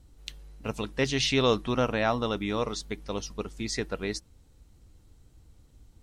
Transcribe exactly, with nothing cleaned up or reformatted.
Reflecteix així l'altura real de l'avió respecte a la superfície terrestre.